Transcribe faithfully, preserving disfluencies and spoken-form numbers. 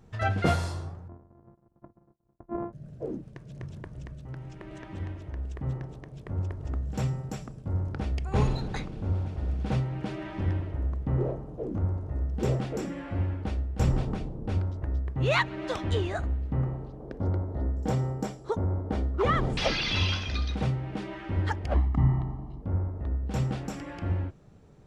やっといいよ。